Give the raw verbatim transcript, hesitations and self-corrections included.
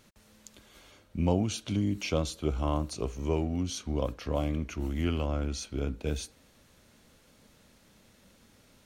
Mostly just the hearts of those who are trying to realize their destiny.